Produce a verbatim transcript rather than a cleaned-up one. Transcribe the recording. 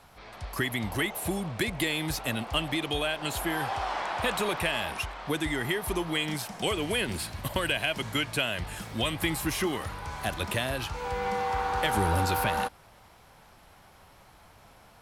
Craving great food, big games, and an unbeatable atmosphere? Head to La Cage. Whether you're here for the wings or the wins, or to have a good time, one thing's for sure. At La Cage, everyone's a fan.